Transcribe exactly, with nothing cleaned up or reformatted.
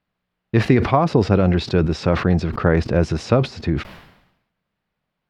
If the apostles had understood the sufferings of Christ as a substitute